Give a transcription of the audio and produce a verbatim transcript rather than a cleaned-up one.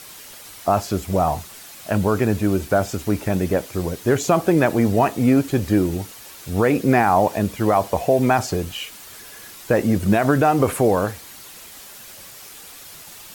us as well. And we're going to do as best as we can to get through it. There's something that we want you to do right now and throughout the whole message that you've never done before.